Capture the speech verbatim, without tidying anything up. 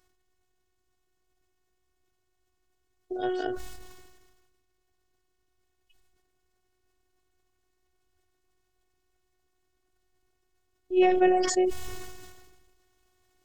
Nah, iya benar sih.